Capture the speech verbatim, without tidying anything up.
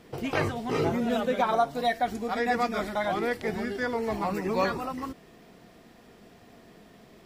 ঠিক আছে ওখানে তিনজন থেকে আলাদা করে একটা শুধু তিনশো টাকা অনেক কেজি তেল অবলম্বন